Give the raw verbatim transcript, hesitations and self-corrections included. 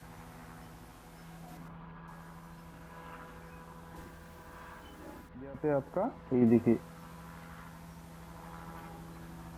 यहाँ पे आपका ये देखिए